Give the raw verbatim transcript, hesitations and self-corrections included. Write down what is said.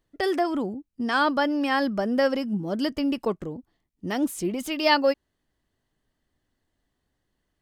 ಹೋಟಲ್ದವ್ರು ನಾ ಬಂದ್ ಮ್ಯಾಲ್ ಬಂದವ್ರಿಗ್ ಮೊದ್ಲ್ ತಿಂಡಿ ಕೊಟ್ರು, ನಂಗ್ ಸಿಡಿಸಿಡಿಯಾಗೋಯ್ತು.